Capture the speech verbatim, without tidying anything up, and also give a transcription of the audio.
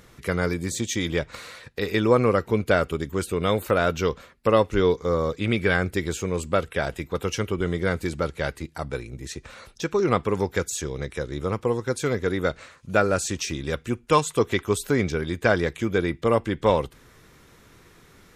Canale di Sicilia e, e lo hanno raccontato di questo naufragio proprio uh, i migranti che sono sbarcati, quattrocentodue migranti sbarcati a Brindisi. C'è poi una provocazione che arriva, una provocazione che arriva dalla Sicilia, piuttosto che costringere l'Italia a chiudere i propri porti